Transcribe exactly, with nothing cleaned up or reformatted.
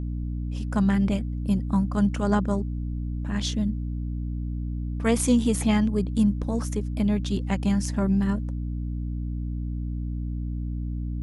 he commanded in uncontrollable passion, pressing his hand with impulsive energy against her mouth.